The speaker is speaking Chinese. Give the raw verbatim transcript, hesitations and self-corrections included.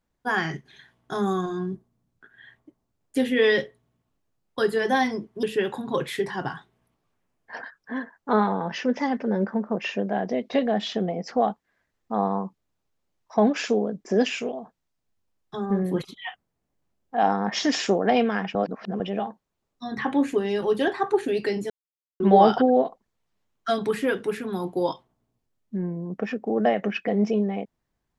懒，嗯，就是我觉得你就是空口吃它吧。嗯，蔬菜不能空口吃的，这这个是没错。嗯，红薯、紫薯，嗯，不嗯，是，呃，是薯类吗？说那么这种嗯，它不属于，我觉得它不属于根茎。蘑菇，嗯，不是，不是蘑菇。嗯，不是菇类，不是根茎类。